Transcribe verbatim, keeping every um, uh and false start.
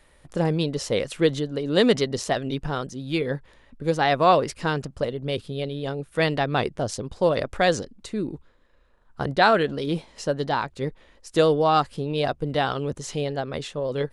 that I mean to say it's rigidly limited to seventy pounds a year, because I have always contemplated making any young friend I might thus employ a present, too. Undoubtedly, said the doctor, still walking me up and down with his hand on my shoulder,